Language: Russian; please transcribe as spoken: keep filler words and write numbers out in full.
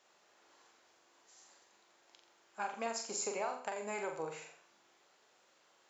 армянский сериал тайная любовь